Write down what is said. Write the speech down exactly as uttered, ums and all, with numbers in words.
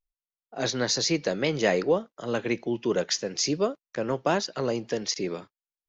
Es necessita menys aigua en l'agricultura extensiva que no pas en la intensiva.